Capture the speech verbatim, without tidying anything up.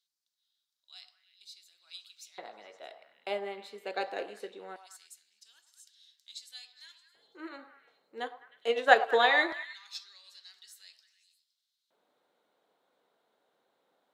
What? And she's like, why you keep staring at me like that? And then she's like, I thought you said you wanted to say something to us. And she's like, no. Mm-mm. No. And just like flaring.